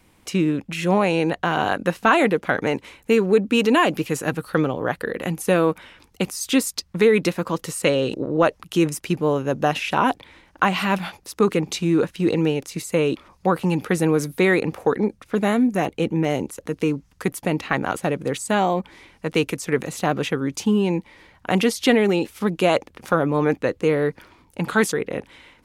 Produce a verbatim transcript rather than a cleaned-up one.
to join uh, the fire department, they would be denied because of a criminal record. And so it's just very difficult to say what gives people the best shot. I have spoken to a few inmates who say working in prison was very important for them, that it meant that they could spend time outside of their cell, that they could sort of establish a routine, and just generally forget for a moment that they're incarcerated.